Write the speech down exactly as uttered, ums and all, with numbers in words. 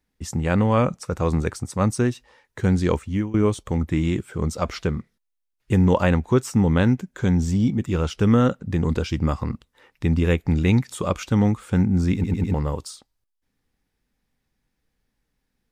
nächsten Januar zweitausendsechsundzwanzig können Sie auf jurios punkt de für uns abstimmen. In nur einem kurzen Moment können Sie mit Ihrer Stimme den Unterschied machen. Den direkten Link zur Abstimmung finden Sie in den Shownotes.